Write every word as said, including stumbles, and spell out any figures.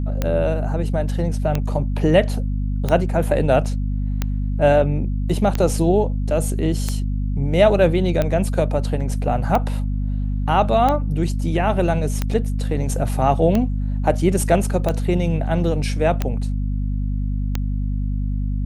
äh, habe ich meinen Trainingsplan komplett radikal verändert. Ähm, ich mache das so, dass ich mehr oder weniger einen Ganzkörpertrainingsplan habe, aber durch die jahrelange Split-Trainingserfahrung hat jedes Ganzkörpertraining einen anderen Schwerpunkt.